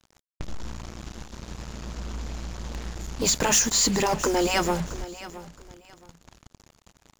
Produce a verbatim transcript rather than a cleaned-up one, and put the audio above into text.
Я спрошу, ты собиралка налево.